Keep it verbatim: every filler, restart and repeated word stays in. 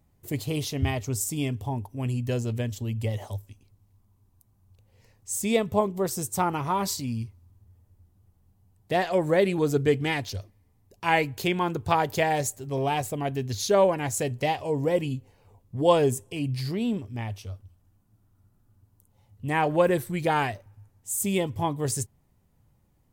match with C M Punk when he does eventually get healthy. C M Punk versus Tanahashi, that already was a big matchup. I came on the podcast the last time I did the show, and I said that already was a dream matchup. Now, what if we got C M Punk versus